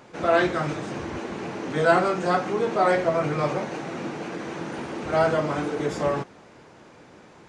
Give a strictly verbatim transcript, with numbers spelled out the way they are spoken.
तराई कांग्रेस वीरानंद झा पूरे तराई कमर हिला राजा महेंद्र के शरण